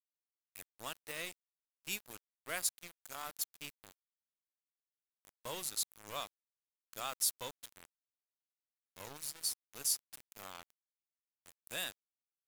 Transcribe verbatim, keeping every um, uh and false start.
And one day, he would rescue God's people. When Moses grew up, God spoke to him. Moses listened to God. And then